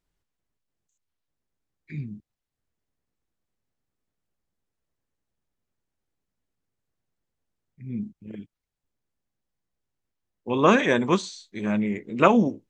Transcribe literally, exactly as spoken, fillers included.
والله يعني بص، يعني لو